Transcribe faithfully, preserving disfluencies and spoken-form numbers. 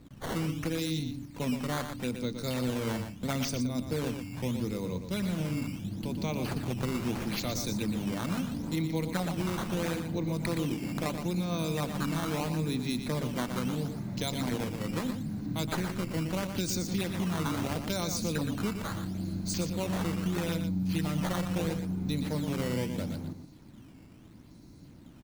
în trei contracte pe care le-am semnat pe fonduri europene, în total o sută treizeci și șase de milioane. Important este următorul, ca până la finalul anului viitor, dacă nu chiar mai repede, aceste contracte să fie finalizate astfel încât să poată fi finanțate din fonduri europene.